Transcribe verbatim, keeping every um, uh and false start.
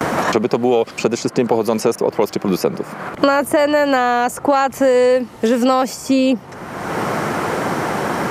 Żeby to było przede wszystkim pochodzące od polskich producentów. Na cenę, na skład żywności.